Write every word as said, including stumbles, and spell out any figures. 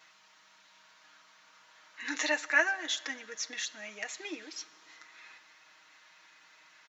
ну ты рассказываешь что нибудь смешное я смеюсь